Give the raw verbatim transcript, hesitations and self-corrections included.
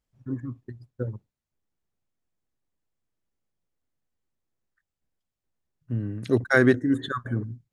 Ben çok istiyorum. Hmm, o kaybettiğimiz şampiyon.